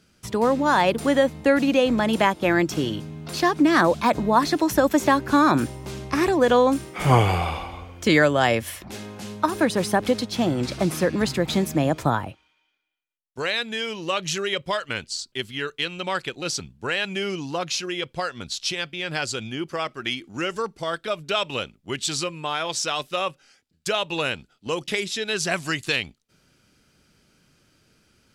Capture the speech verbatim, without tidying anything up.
store-wide with a thirty-day money-back guarantee. Shop now at washable sofas dot com. Add a little to your life. Offers are subject to change and certain restrictions may apply. Brand new luxury apartments. If you're in the market, listen. Brand new luxury apartments. Champion has a new property, River Park of Dublin, which is a mile south of Dublin. Location is everything.